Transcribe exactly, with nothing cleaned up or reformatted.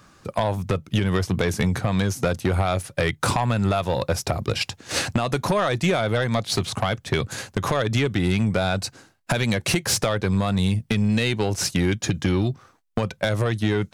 of the universal basic income is that you have a common level established. Now, the core idea I very much subscribe to. The core idea being that having a kickstart in money enables you to do whatever you